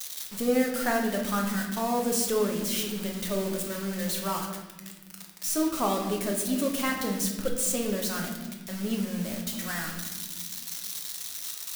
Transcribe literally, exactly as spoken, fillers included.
There crowded upon her all the stories she had been told of Marooner's Rock, so called because evil captains put sailors on it and leave them there to drown.